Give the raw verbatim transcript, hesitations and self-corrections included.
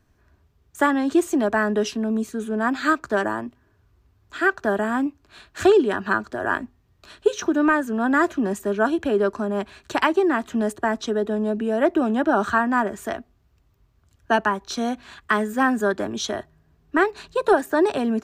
زنایی که سینه بنداشون رو میسوزونن حق دارن. حق دارن؟ خیلی هم حق دارن. هیچ کدوم از اونا نتونسته راهی پیدا کنه که اگه نتونست بچه به دنیا بیاره دنیا به آخر نرسه. و بچه از زن زاده میشه. من یه داستان علمی